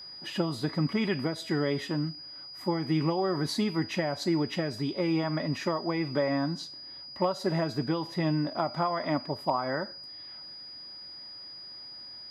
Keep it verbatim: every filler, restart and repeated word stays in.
shows the completed restoration for the lower receiver chassis, which has the A M and shortwave bands, plus it has the built-in uh, power amplifier.